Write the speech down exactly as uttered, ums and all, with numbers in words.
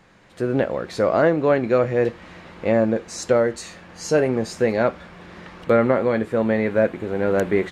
to the network. So I'm going to go ahead and start setting this thing up, but I'm not going to film any of that because I know that'd be